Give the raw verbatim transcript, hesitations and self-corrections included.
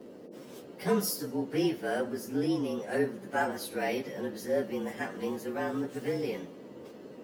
Constable Beaver was leaning over the balustrade and observing the happenings around the pavilion.